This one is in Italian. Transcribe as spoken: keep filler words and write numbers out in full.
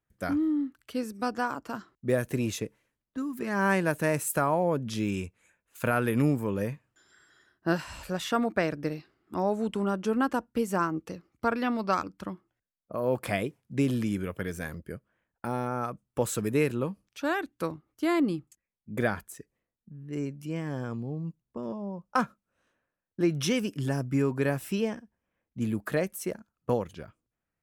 Mm, che sbadata. Beatrice, dove hai la testa oggi? Fra le nuvole? Eh, lasciamo perdere. Ho avuto una giornata pesante. Parliamo d'altro. Ok, del libro per esempio. Uh, posso vederlo? Certo, tieni. Grazie. Vediamo un po'. Ah, leggevi la biografia di Lucrezia Borgia.